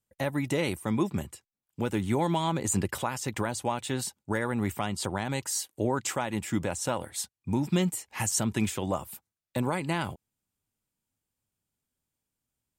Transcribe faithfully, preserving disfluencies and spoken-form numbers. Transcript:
every day from Movement. Whether your mom is into classic dress watches, rare and refined ceramics, or tried and true bestsellers, Movement has something she'll love. And right now,